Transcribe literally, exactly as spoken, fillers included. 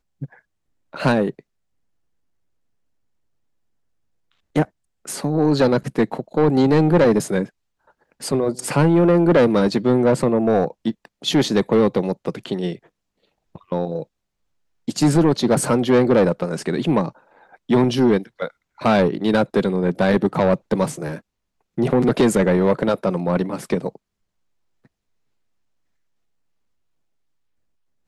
はい。いや、そうじゃなくて、ここにねんぐらいですね。そのさん、よねんぐらい前、自分がそのもうい修士で来ようと思った時に、あの、いちゼロ値がさんじゅうえんぐらいだったんですけど、今よんじゅうえんとか、はい、になってるので、だいぶ変わってますね。日本の経済が弱くなったのもありますけど。